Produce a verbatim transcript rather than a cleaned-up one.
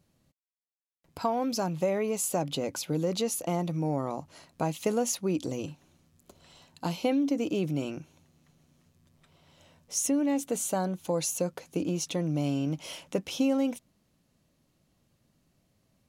Poems on Various Subjects, Religious and Moral, by Phillis Wheatley. A Hymn to the Evening. Soon as the sun forsook the eastern main, the pealing